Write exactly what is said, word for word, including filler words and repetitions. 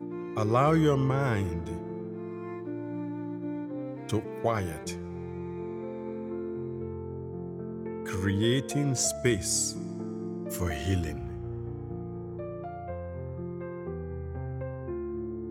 Allow your mind to quiet, creating space for healing.